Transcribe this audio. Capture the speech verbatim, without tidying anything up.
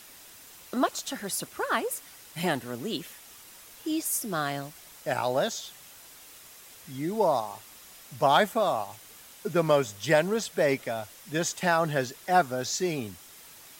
Much to her surprise and relief, he smiled. Alice, you are, by far, the most generous baker this town has ever seen.